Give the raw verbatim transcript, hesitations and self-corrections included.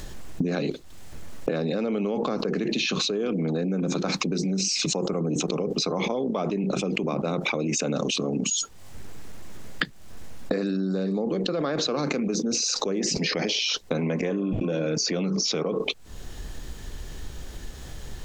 دي حقيقة. يعني انا من واقع تجربتي الشخصيه، من ان انا فتحت بزنس في فتره من الفترات بصراحه، وبعدين قفلته بعدها بحوالي سنه او سنه ونص. الموضوع ابتدى معايا بصراحه كان بزنس كويس مش وحش، كان مجال صيانه السيارات.